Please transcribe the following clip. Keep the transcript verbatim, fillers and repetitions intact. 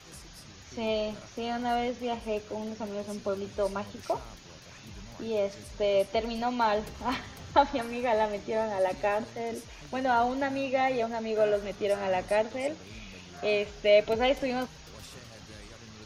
Sí, sí, una vez viajé con unos amigos a un pueblito mágico y este terminó mal. A mi amiga la metieron a la cárcel. Bueno, a una amiga y a un amigo los metieron a la cárcel. Este, pues ahí estuvimos